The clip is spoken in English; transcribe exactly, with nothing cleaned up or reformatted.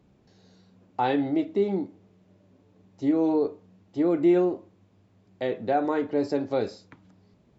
I'm meeting Theo Theophile at Damai Crescent first